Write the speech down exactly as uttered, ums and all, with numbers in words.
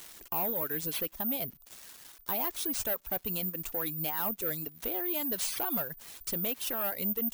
all orders as they come in. I actually start prepping inventory now during the very end of summer to make sure our inventory